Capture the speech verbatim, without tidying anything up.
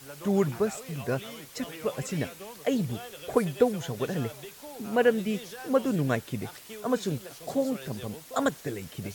ꯇꯨꯔ ꯕꯁꯇꯨꯗ ꯆꯠꯄ ꯑꯁꯤꯅ ꯑꯩꯕꯨ ꯈꯣꯏꯗꯧ ꯁꯥꯎꯒꯠꯍꯜꯂꯦ ꯃꯔꯝꯗꯤ ꯃꯗꯨ ꯅꯨꯡꯉꯥꯏꯈꯤꯗꯦ ꯑꯃꯁꯨꯡ ꯈꯣꯡ ꯊꯝꯐꯝ ꯑꯃꯠꯇ ꯂꯩꯈꯤꯗꯦ꯫